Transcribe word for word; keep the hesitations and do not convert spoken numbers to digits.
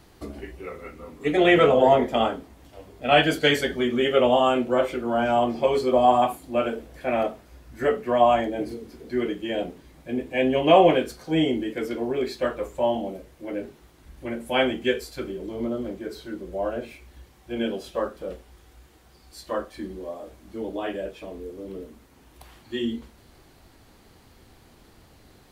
You can leave it a long time. And I just basically leave it on, brush it around, hose it off, let it kind of drip dry, and then do it again. And, and you'll know when it's clean because it'll really start to foam when it, when it, when it finally gets to the aluminum and gets through the varnish. Then it'll start to, start to uh, do a light etch on the aluminum. The